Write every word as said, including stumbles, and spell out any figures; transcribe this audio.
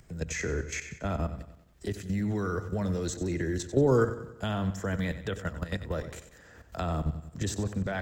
in the church, um, if you were one of those leaders, or um, framing it differently, like um, just looking back